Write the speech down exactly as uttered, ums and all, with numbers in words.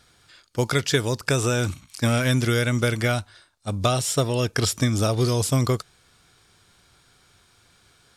Pokračuje v odkaze Andrew Ehrenberga a bás sa volá Krstným, zabudol som ko...